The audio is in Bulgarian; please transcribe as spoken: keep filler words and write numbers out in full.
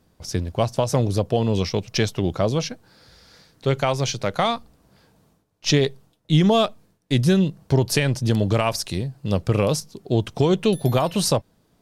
в седми клас. Това съм го запомнил, защото често го казваше. Той казваше така, че има един процент демографски на приръст, от който когато са